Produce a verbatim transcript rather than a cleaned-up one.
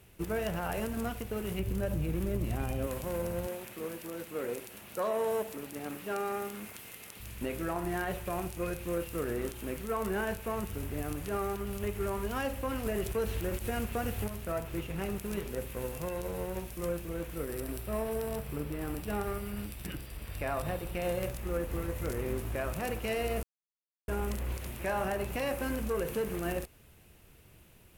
Very high on the monkey to the hickey nut and hit him in the eye. Oh ho, flurry, flurry, flurry. Go, flurry, damn John. Make her on the ice pond, flurry, flurry, flurry. Make her on the ice pond, flurry, damn John. Make her on the ice pond and let his foot slip. ten twenty-four codfish hang to his lip. Oh ho, flurry, flurry, flurry. And it's oh, flurry, damn John. Cow had a calf, flurry, flurry, flurry. Cow had a calf, John. Cow had a calf and the bullet stood and laughed.